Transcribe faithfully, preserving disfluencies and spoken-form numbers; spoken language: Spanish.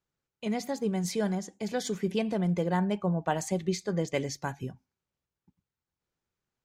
En estas dimensiones es lo suficientemente grande como para ser visto desde el espacio.